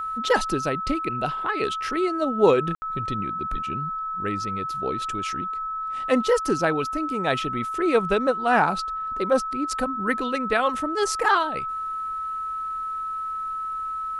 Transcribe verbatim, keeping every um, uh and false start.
"Just as I'd taken the highest tree in the wood," continued the pigeon, raising its voice to a shriek, "and just as I was thinking I should be free of them at last, they must needs come wriggling down from the sky."